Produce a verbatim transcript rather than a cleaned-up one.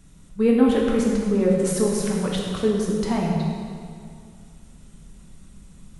We are not at present aware of the source from which the clue was obtained.